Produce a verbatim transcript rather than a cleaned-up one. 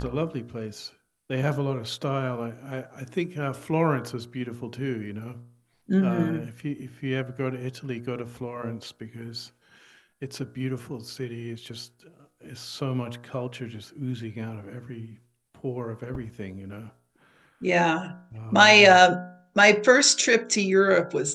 It's a lovely place. They have a lot of style. I, I, I think uh, Florence is beautiful too, you know. Mm-hmm. Uh, if you if you ever go to Italy, go to Florence because it's a beautiful city. It's just uh, it's so much culture just oozing out of every pore of everything, you know. Yeah, um, my uh, my first trip to Europe was